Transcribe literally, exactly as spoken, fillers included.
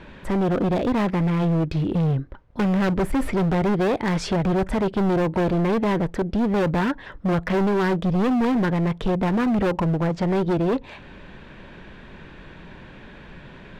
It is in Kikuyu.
Ngwatanĩro ĩrĩa ĩrathana U D A. Honorable Cecily Mbarire aciarirwo tarĩki mĩrongo ĩrĩ na ithathatũ Dithemba mwaka-inĩ wa ngiri ĩmwe magana kenda ma mĩrongo mũgwanja na igĩrĩ